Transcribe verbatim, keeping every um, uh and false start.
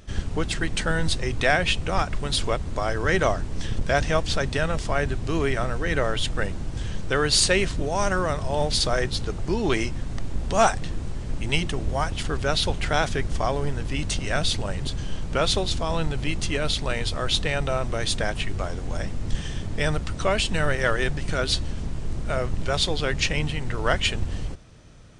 which returns a dashed dot when swept by radar. That helps identify the buoy on a radar screen. There is safe water on all sides of the buoy, but you need to watch for vessel traffic following the V T S lanes. Vessels following the V T S lanes are stand on by statute, by the way. And the precautionary area, because uh, vessels are changing direction,